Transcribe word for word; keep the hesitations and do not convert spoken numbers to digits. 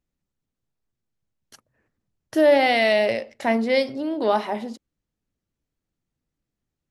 对，感觉英国还是